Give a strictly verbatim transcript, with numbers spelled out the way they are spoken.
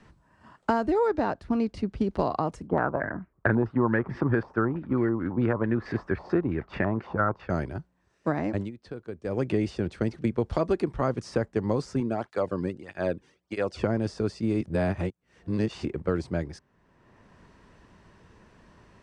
Uh, there were about twenty-two people altogether. And this, you were making some history. You were. We have a new sister city of Changsha, China. Right. And you took a delegation of twenty-two people, public and private sector, mostly not government. You had Yale China Associate, that, hey, Bertus Magnus.